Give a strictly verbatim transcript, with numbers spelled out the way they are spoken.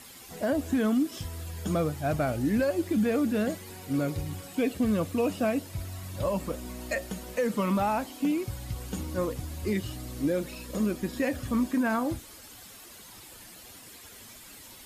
en films. Maar we hebben leuke beelden, met steeds van een vlogsite over e- informatie. Nou is niks anders te zeggen van mijn kanaal.